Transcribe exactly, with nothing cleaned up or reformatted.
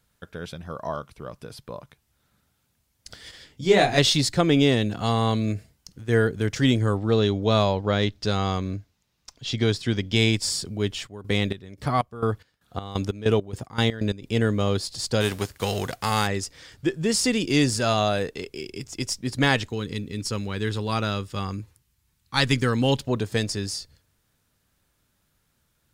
characters and her arc throughout this book. Yeah, as she's coming in, um, they're they're treating her really well, right? Um, she goes through the gates, which were banded in copper, um, the middle with iron, and the innermost studded with gold eyes. Th- this city is uh, it's it's it's magical in, in, in some way. There's a lot of, um, I think there are multiple defenses